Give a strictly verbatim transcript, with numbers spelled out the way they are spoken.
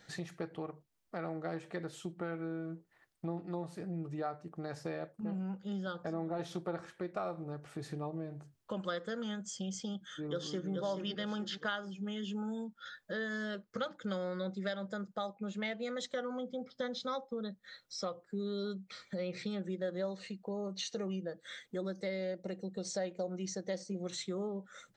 esse inspetor era um gajo que era super, não, não sendo mediático nessa época, uhum, exato. Era um gajo super respeitado, né, profissionalmente. Completamente, sim, sim. Ele esteve envolvido em muitos casos mesmo, uh, pronto, que não, não tiveram tanto palco nos média, mas que eram muito importantes na altura. Só que, enfim, a vida dele ficou destruída. Ele até, por aquilo que eu sei, que ele me disse, até se divorciou,